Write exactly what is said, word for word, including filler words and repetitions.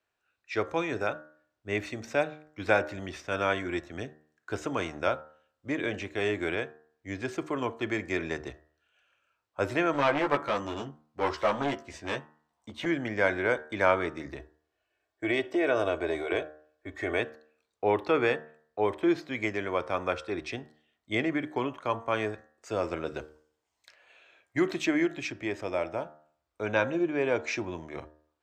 Japonya'da mevsimsel düzeltilmiş sanayi üretimi Kasım ayında bir önceki aya göre yüzde sıfır virgül bir geriledi. Hazine ve Maliye Bakanlığı'nın borçlanma yetkisine iki yüz milyar lira ilave edildi. Hürriyet'te yer alan habere göre hükümet, orta ve orta üstü gelirli vatandaşlar için yeni bir konut kampanyası hazırladı. Yurt içi ve yurt dışı piyasalarda önemli bir veri akışı bulunmuyor.